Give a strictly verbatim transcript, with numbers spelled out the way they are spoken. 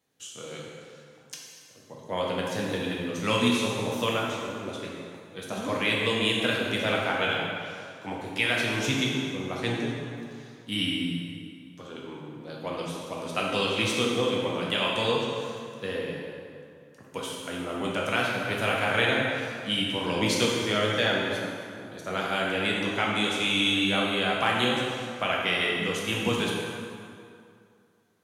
eh, cuando te metes en, en los lobbies son como zonas, ¿no?, en las que estás corriendo mientras empieza la carrera. Como que quedas en un sitio con la gente y pues, cuando, cuando están todos listos, ¿no?, y cuando han llegado todos, eh, pues hay una cuenta atrás, empieza la carrera y por lo visto efectivamente están añadiendo cambios y apaños para que los tiempos después